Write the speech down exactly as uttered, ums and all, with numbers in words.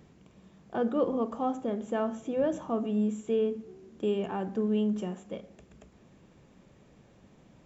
a group who calls themselves Serious Hobbyists say they are doing just that